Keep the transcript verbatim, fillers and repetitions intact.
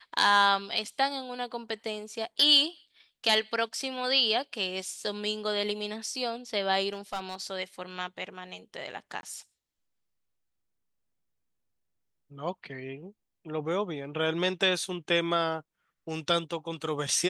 am, están en una competencia y que al próximo día, que es domingo de eliminación, se va a ir un famoso de forma permanente de la casa. Ok, lo veo bien. Realmente es un tema un tanto controversial.